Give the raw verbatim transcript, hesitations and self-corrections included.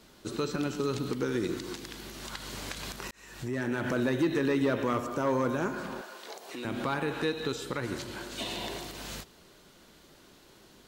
Χριστός ανασώδασε το παιδί. Δια να απαλλαγείτε, λέγει, από αυτά όλα, να πάρετε το σφράγισμα.